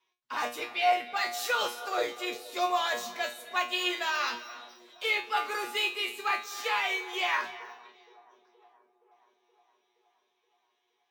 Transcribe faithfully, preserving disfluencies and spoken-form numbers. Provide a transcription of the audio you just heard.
А теперь почувствуйте всю мощь господина и погрузитесь в отчаяние!